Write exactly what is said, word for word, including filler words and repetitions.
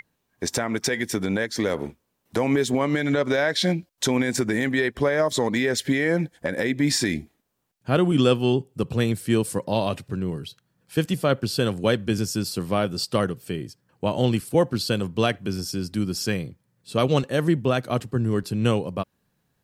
It's time to take it to the next level. Don't miss one minute of the action. Tune into the N B A playoffs on E S P N and A B C. How do we level the playing field for all entrepreneurs? fifty-five percent of white businesses survive the startup phase, while only four percent of black businesses do the same. So I want every black entrepreneur to know about